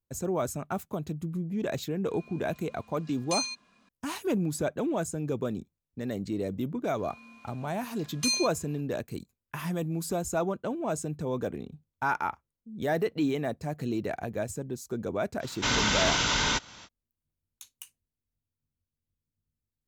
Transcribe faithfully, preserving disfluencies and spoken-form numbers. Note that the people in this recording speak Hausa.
gasar wasan AFCON ta dubu biyu da ashirin da uku da aka yi a Cote d'Ivoire, Ahmed Musa ɗan wasan gaba ne na Najeriya bai buga ba, amma ya halarci duk wasannin da aka yi. Ahmed Musa sabon ɗan wasan tawagar ne. A'a, ya daɗe yana taka leda a gasar da suka gabata a shekarun baya.